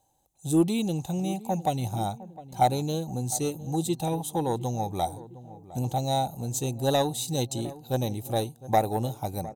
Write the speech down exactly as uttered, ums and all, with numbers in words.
जुदि नोंथांनि कम्पानीहा थारैनो मोनसे मुजिथाव सल' दङब्ला, नोंथाङा मोनसे गोलाव सिनायथि होनायनिफ्राय बारग'नो हागोन।